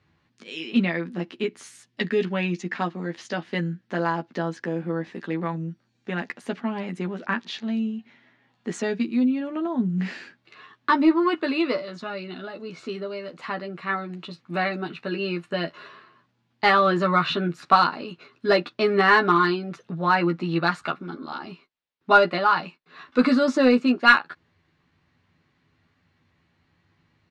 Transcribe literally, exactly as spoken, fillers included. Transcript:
you know, like, it's a good way to cover if stuff in the lab does go horrifically wrong. Be like, surprise, it was actually the Soviet Union all along. And people would believe it as well, you know, like we see the way that Ted and Karen just very much believe that Elle is a Russian spy. Like, in their mind, why would the U S government lie? Why would they lie? Because also I think that